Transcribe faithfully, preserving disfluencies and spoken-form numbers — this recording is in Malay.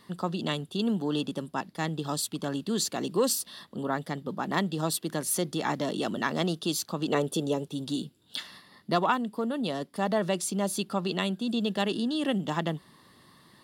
covid sembilan belas boleh ditempatkan di hospital itu sekaligus mengurangkan bebanan di hospital sedia ada yang menangani kes covid sembilan belas yang tinggi. Dakwaan kononnya kadar vaksinasi covid sembilan belas di negara ini rendah dan